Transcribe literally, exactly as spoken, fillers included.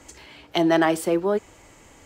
And then I say, well,